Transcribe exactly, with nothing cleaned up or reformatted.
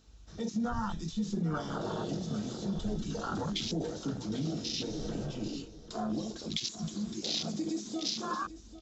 It's not. It's just a new ally. It's nice. Utopia. March fourth for Green Show P G. Welcome to Utopia. I think it's so fun.